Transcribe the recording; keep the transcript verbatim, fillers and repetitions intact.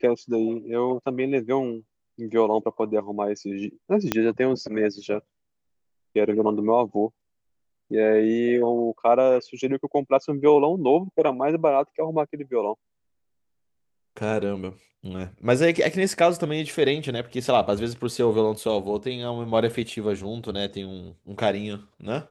quero isso daí. Eu também levei um, um violão pra poder arrumar esses dias. Esses dias já tem uns meses já. Que era o violão do meu avô. E aí o cara sugeriu que eu comprasse um violão novo, que era mais barato que arrumar aquele violão. Caramba. É. Mas é que, é que nesse caso também é diferente, né? Porque, sei lá, às vezes por ser o violão do seu avô tem uma memória afetiva junto, né? Tem um, um carinho, né?